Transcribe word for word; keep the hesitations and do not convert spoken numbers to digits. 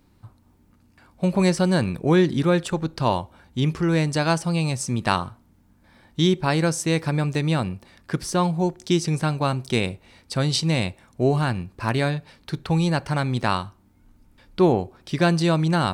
홍콩에서는 올 일월 초부터 인플루엔자가 성행했습니다. 이 바이러스에 감염되면 급성호흡기 증상과 함께 전신에 오한, 발열, 두통이 나타납니다. 또 기관지염이나